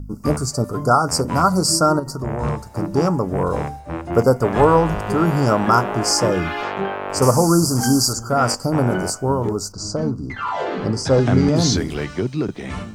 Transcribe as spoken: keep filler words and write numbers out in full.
Interestingly, God sent not his Son into the world to condemn the world, but that the world through him might be saved. So the whole reason Jesus Christ came into this world was to save you, and to save me and you. Amazingly good looking.